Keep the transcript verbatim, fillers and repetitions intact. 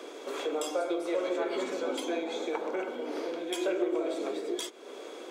To się na pewno nie szczęście. Będzie czerpię pomyślności.